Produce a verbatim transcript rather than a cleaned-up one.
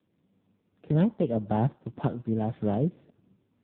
Can I take a bus to Park Villas Rise?